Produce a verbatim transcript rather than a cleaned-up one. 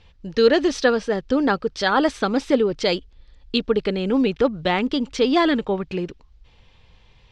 దురదృష్టవశాత్తు నాకు చాలా సమస్యలు వచ్చాయి, ఇప్పుడిక నేను మీతో బ్యాంకింగ్ చెయ్యాలనుకోవట్లేదు.